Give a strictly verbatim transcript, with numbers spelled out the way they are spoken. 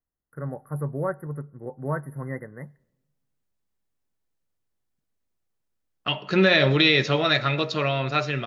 그럼 뭐 가서 뭐 할지부터 뭐, 뭐 할지 정해야겠네. 어, 근데 우리 저번에 간 것처럼 사실